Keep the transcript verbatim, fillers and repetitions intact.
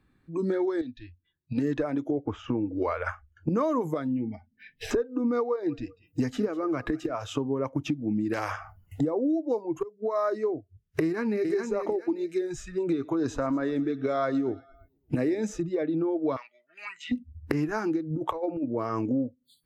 Dume w'ente n'etandika okusunguwala. N'oluvannyuma seddume w'ente yakiraba nga tekyasobola kukigumira. Yawuuba omutwe gwayo era n'egezaako okunyiga ensiri ng'ekozesa amayembe gaayo, naye ensiri yalina obwangu bungi era ng'eddukawo mu bwangu.